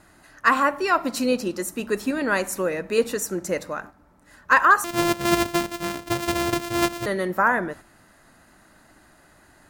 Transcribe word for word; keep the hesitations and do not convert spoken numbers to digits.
I had the opportunity to speak with human rights lawyer Beatrice Mthethwa. I asked an environment